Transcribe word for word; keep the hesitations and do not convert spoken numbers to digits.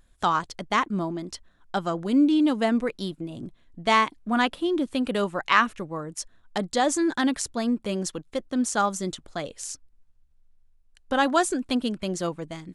thought at that moment of a windy November evening that, when I came to think it over afterwards, a dozen unexplained things would fit themselves into place. But I wasn't thinking things over then.